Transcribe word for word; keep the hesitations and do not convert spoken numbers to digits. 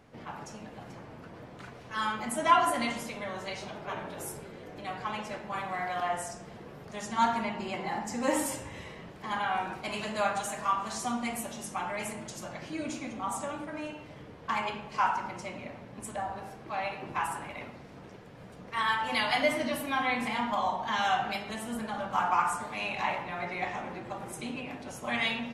have a team at that time. Um, and so that was an interesting realization of kind of just, you know, coming to a point where I realized there's not going to be an end to this. Um, and even though I've just accomplished something such as fundraising, which is like a huge, huge milestone for me, I have to continue. And so that was quite fascinating. Uh, you know, and this is just another example. Uh, I mean, this is another black box for me. I have no idea how to do public speaking. I'm just learning.